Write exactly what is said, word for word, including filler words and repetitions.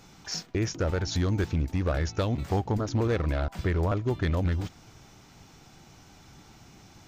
Esta versión definitiva está un poco más moderna, pero algo que no me gusta